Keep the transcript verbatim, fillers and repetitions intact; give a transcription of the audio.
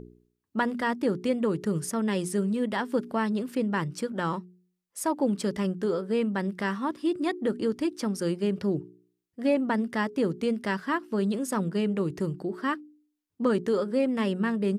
Bắn cá tiểu tiên đổi thưởng sau này dường như đã vượt qua những phiên bản trước đó. Sau cùng trở thành tựa game bắn cá hot hit nhất được yêu thích trong giới game thủ. Game bắn cá tiểu tiên cá khác với những dòng game đổi thưởng cũ khác. Bởi tựa game này mang đến